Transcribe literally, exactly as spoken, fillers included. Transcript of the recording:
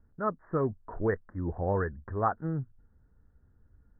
"Not so quick, you horrid glutton!"